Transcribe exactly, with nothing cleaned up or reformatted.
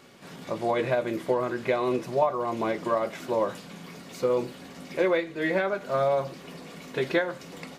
avoid having four hundred gallons of water on my garage floor. So anyway, there you have it. Uh, take care.